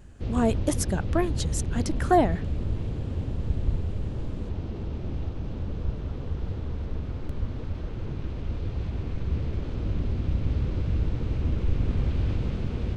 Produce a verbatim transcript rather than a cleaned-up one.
Why, it's got branches, I declare.